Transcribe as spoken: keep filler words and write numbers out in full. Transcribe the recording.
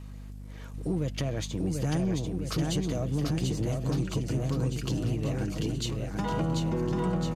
U večerašnjem izdanju čućete odlomke iz nekoliko pripovetki Ive Andrićeve.